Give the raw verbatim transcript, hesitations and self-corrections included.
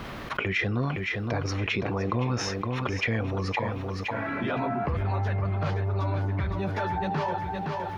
Включено, включено. Так звучит мой голос. Включаю музыку. Я могу просто молчать, просто так, это новости, как мне скажут, нет дров.